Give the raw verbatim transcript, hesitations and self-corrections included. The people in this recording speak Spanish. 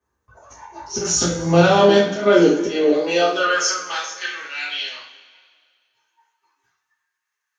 Es extremadamente radioactivo, un millón de veces más que el uranio.